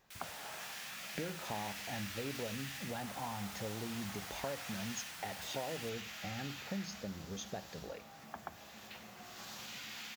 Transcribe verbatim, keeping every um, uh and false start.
Birkhoff and Veblen went on to lead departments at Harvard and Princeton respectively.